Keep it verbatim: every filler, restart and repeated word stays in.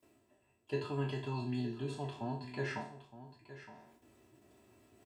quatre-vingt-quatorze mille deux cent trente Cachan